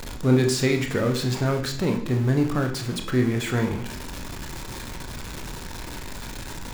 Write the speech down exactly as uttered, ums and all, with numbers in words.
Blended sage grouse is now extinct in many parts of its previous range.